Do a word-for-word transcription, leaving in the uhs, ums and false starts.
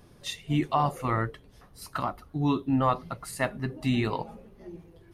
He offered, Scott would not accept the deal.